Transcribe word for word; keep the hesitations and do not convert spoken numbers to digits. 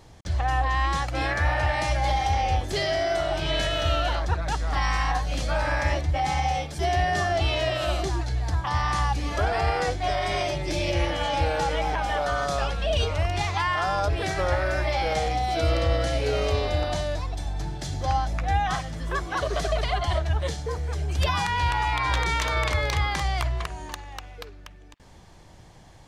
Happy birthday to you. Happy birthday to you. Happy birthday, dear Sophie. Happy birthday to you. Yay!